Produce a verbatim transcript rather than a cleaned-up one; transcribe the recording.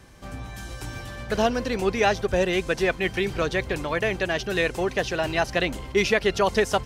प्रधानमंत्री मोदी आज दोपहर एक बजे अपने dream project Noida international airport का शिलान्यास करेंगे। एशिया के चौथे